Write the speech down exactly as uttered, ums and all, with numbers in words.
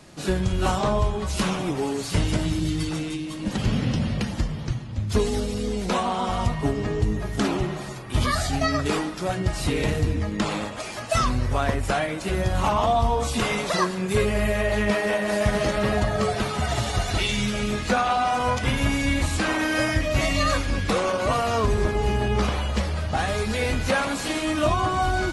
真老起我心，中华功夫一心流传千年，情怀在天，豪气冲天。一朝一世定格物，百年将兴隆。